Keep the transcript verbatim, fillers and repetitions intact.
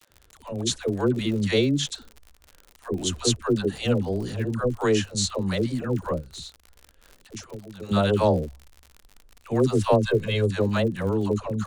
on which they were to be engaged, for it was whispered that Hannibal had in preparation some mighty enterprise, and troubled him not at all, nor the thought that many of them might never look on